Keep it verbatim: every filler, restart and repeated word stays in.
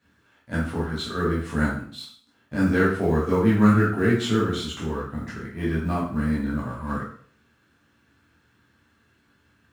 and for his early friends. And therefore, though he rendered great services to our country, he did not reign in our heart.